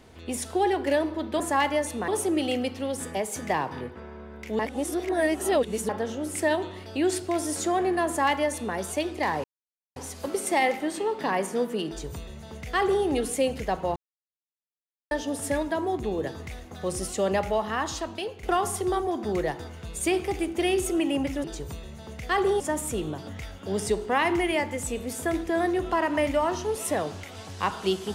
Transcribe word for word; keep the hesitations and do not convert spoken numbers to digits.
Escolha o grampo duas áreas mais doze milímetros S W. Use os marcos da junção e os posicione nas áreas mais centrais. Observe os locais no vídeo. Alinhe o centro da borracha na junção da moldura. Posicione a borracha bem próxima à moldura, cerca de três milímetros. Alinhe acima. Use o primer e adesivo instantâneo para melhor junção. Aplique